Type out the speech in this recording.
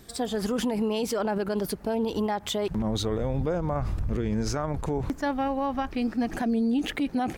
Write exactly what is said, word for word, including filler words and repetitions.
Szczerze, z różnych miejsc ona wygląda zupełnie inaczej. Mauzoleum Bema, ruiny zamku. Zawałowa, piękne kamieniczki na